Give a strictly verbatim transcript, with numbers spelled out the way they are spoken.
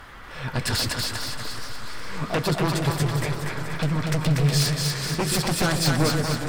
I just, I just, I just want to look at it. I know what looking is. It's just a fancy word.